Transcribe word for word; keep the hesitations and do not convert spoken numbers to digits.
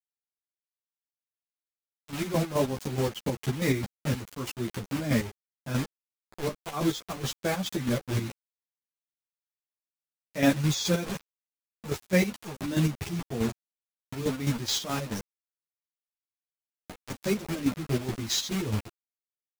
You don't know what the Lord spoke to me in the first week of May. And what, I was I was fasting that week, and he said, the fate of many people will be decided. The fate of many people will be sealed